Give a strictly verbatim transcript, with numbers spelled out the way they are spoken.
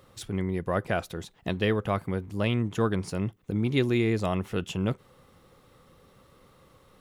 with New Media Broadcasters, and today we're talking with Lane Jorgensen, the media liaison for the Chinook